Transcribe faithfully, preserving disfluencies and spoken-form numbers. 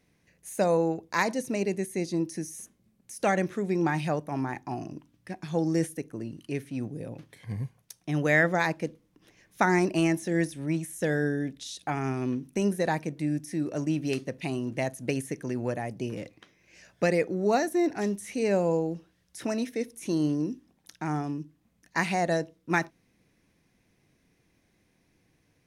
So I just made a decision to s- start improving my health on my own, holistically, if you will. Okay. And wherever I could find answers, research, um, things that I could do to alleviate the pain, that's basically what I did. But it wasn't until twenty fifteen, um, I had a my